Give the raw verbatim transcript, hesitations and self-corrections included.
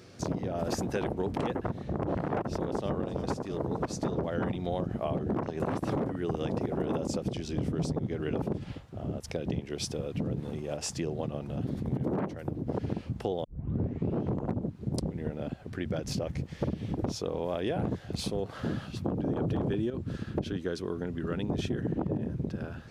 It's the uh, synthetic rope kit, so it's not running the steel rope, steel wire anymore. Uh, we, really like to, we really like to get rid of that stuff. It's usually the first thing we get rid of. Uh, it's kind of dangerous to, to run the uh, steel one on uh, when you're trying to pull on when you're in a, a pretty bad stuck. So uh, yeah, so just want to do the update video, show you guys what we're going to be running this year, and uh,